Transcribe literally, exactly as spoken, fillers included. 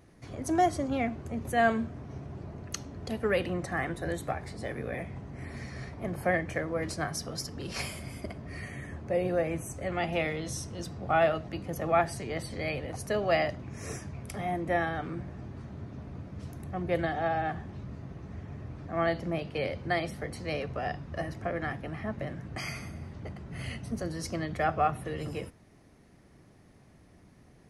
It's a mess in here. It's um decorating time, so there's boxes everywhere and furniture where it's not supposed to be. But anyways, and my hair is is wild because I washed it yesterday and it's still wet. And um I'm gonna uh I wanted to make it nice for today, but that's probably not gonna happen since I'm just gonna drop off food and get